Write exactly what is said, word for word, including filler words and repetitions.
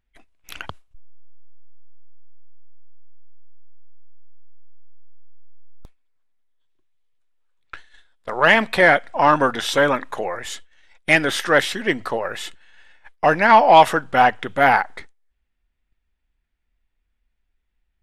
The Ramcat Armored Assailant course and the Stress Shooting course are now offered back to back.